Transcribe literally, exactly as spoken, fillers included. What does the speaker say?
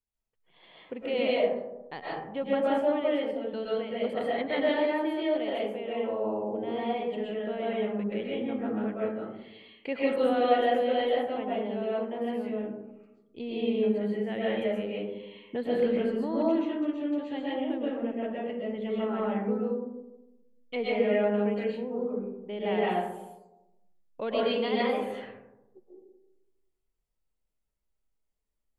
Porque ah, yo he pasado por eso dos veces, o sea, en realidad han sido tres, pero una de ellas yo todavía era muy pequeña y no me acuerdo, que justo hablas lo de las campañas de vacunación y no sé si sabías que nosotros hace muchos, muchos, muchos años tuvimos una prefecta que se llamaba Lulu. Ella era una French Bull de las originales.